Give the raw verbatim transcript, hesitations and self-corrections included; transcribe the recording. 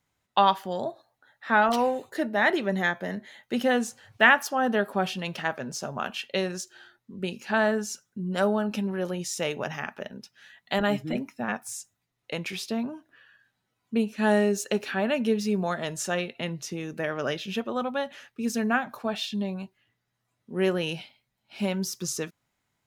awful. How could that even happen? Because that's why they're questioning Kevin so much, is because no one can really say what happened. And I mm-hmm. think that's interesting because it kind of gives you more insight into their relationship a little bit, because they're not questioning really him specifically.